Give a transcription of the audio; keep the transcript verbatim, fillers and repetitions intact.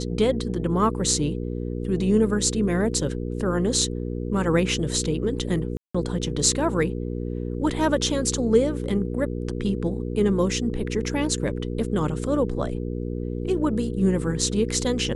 dead to the democracy through the university merits of thoroughness, moderation of statement, and final touch of discovery, would have a chance to live and grip the people in a motion picture transcript, if not a photoplay. It would be university extension.